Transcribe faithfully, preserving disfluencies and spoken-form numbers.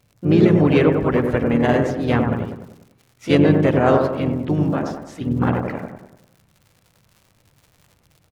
Miles murieron por enfermedades y hambre, siendo enterrados en tumbas sin marca.